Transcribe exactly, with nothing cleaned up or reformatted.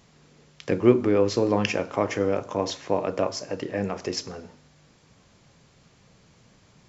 the group will also launch a cultural course for adults at the end of this month